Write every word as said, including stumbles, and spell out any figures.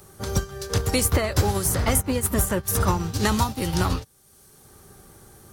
Vi ste uz S B S na srpskom, na mobilnom.